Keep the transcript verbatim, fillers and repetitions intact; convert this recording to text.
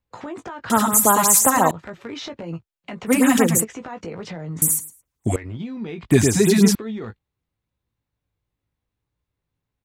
Coins dot com slash style for free shipping and three hundred sixty-five day returns. When you make decisions for your